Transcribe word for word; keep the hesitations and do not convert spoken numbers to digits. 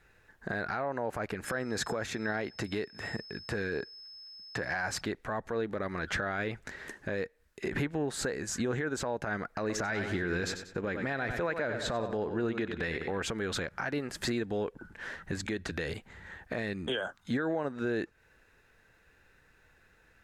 And I don't know if I can frame this question right to get to to ask it properly, but I'm going to try. Uh, People say, you'll hear this all the time, at least I hear this. They're like, man, I feel like I saw the bullet really good today. Or somebody will say, I didn't see the bullet as good today. And yeah. you're one of the